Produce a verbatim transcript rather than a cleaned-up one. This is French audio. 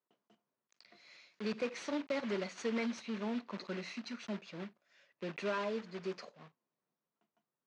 Les Texans perdent la semaine suivante contre le futur champion, le Drive de Détroit.